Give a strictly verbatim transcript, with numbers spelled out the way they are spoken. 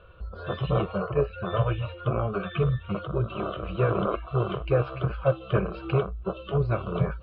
Ceci est un test pour l'enregistrement de la qualité audio via le micro du casque Fractalscape pour pause hardware.